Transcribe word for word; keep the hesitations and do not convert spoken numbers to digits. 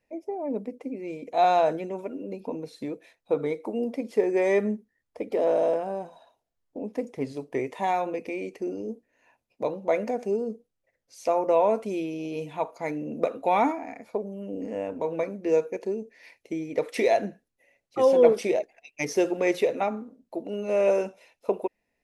Biết chắc là biết thích gì. À, nhưng nó vẫn liên quan một xíu. Hồi bé cũng thích chơi game, thích, ờ, cũng thích thể dục thể thao, mấy cái thứ bóng bánh các thứ. Sau đó thì học hành bận quá, không ờ, bóng bánh được các thứ thì đọc truyện, chuyển sang đọc Ừ. truyện. Ngày xưa cũng mê truyện lắm, cũng ờ, không có